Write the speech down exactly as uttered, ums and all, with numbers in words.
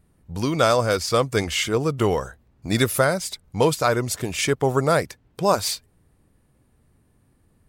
Blue Nile has something she'll adore. Need it fast? Most items can ship overnight. Plus,